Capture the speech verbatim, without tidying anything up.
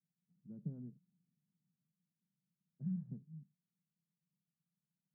Zaten hani